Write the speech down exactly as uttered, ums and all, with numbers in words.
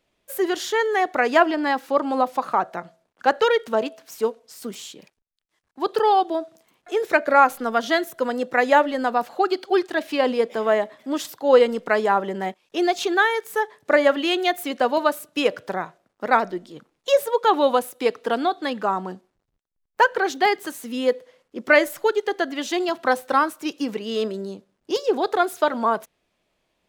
совершенная проявленная формула Фахата, который творит все сущее. В утробу инфракрасного женского непроявленного входит ультрафиолетовое мужское непроявленное, и начинается проявление цветового спектра радуги и звукового спектра нотной гаммы. Так рождается свет, и происходит это движение в пространстве и времени, и его трансформация.